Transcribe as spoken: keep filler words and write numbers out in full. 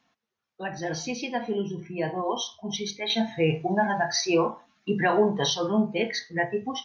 L'exercici de filosofia dos consisteix a fer una redacció i preguntes sobre un text de tipus